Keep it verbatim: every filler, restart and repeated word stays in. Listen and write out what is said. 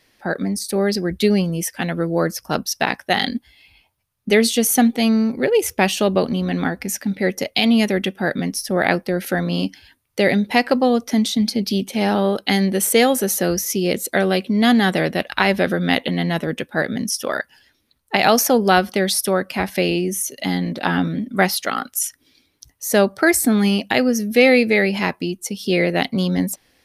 department stores were doing these kind of rewards clubs back then. There's just something really special about Neiman Marcus compared to any other department store out there for me. Their impeccable attention to detail and the sales associates are like none other that I've ever met in another department store. I also love their store cafes and um, restaurants. So personally, I was very, very happy to hear that Neiman's